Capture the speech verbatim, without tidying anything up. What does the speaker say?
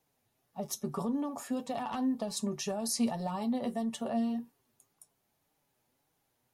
Als Begründung führte er an, dass New Jersey alleine evtl.